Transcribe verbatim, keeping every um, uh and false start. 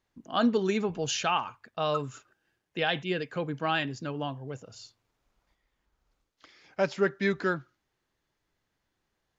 unbelievable shock of the idea that Kobe Bryant is no longer with us. That's Rick Bucher.